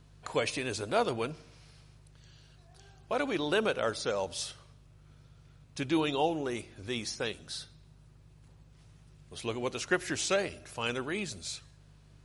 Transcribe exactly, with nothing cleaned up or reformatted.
Question is another one. Why do we limit ourselves to doing only these things? Let's look at what the Scripture's saying, find the reasons.